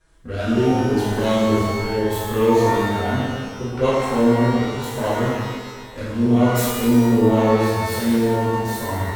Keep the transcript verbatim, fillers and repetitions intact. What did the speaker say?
Randy, his father's real skills on the ground, looked up from his father and blew out the spoon of the walls and sang a song.